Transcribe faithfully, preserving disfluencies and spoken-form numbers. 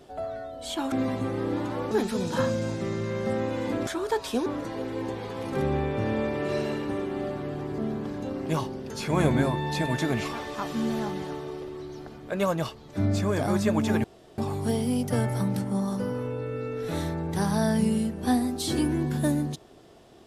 小稳重的，有时候他挺……你好，请问有没有见过这个女孩？好，没有没有。哎，你好你好，请问有没有见过这个女孩？大雨般倾盆。